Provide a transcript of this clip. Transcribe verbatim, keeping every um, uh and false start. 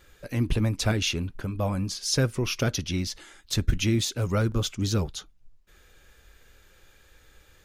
Implementation combines several strategies to produce a robust result.